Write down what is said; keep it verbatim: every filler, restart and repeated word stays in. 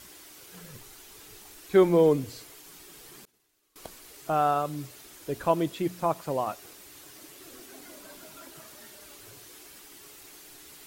Two moons. Um, they call me Chief Talks a Lot.